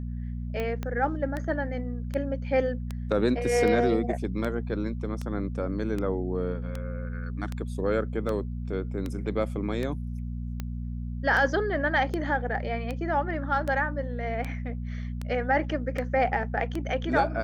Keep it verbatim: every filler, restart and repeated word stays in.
آآ في الرمل مثلًا إن كلمة help طَب أنتِ السيناريو ييجي آآ في دماغِك اللي أنتِ مثلًا تعملي لو مركب صغيّر كده وت تنزلي بقى في المَيّة؟ لأ أظن إن أنا أكيد هاغرق، يعني أكيد عمري ما هاقدر أعمل آآ مركب بكفاءة، فأكيد، أكيد عمري لأ